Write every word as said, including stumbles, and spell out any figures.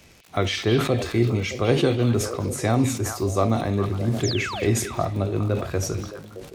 Als stellvertretende Sprecherin des Konzerns ist Susanne eine beliebte Gesprächspartnerin der Presse.